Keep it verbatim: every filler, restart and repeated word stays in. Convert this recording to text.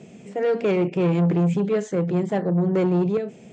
Es algo que, que en principio se piensa como un delirio.